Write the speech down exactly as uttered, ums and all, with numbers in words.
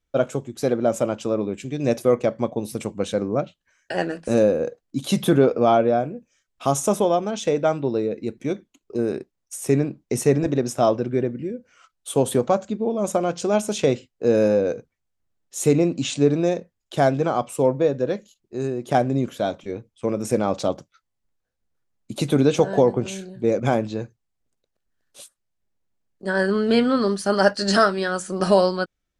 olarak çok yükselebilen sanatçılar oluyor. Çünkü network yapma konusunda çok başarılılar. Evet. Ee, iki türü var yani. Hassas olanlar şeyden dolayı yapıyor. Ee, senin eserini bile bir saldırı görebiliyor. Sosyopat gibi olan sanatçılarsa şey e, senin işlerini kendine absorbe ederek e, kendini yükseltiyor. Sonra da seni alçaltıp. İki türü de çok Aynen korkunç öyle. be- bence. Yani memnunum sanatçı camiasında olmak.